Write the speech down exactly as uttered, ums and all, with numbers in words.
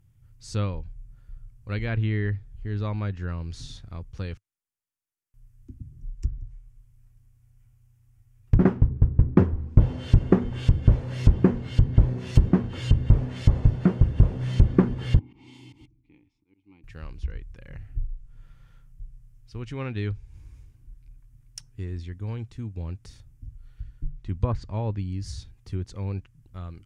So what I got here, here's all my drums. I'll play. Drums right there. So what you want to do is you're going to want to bus all these to its own um,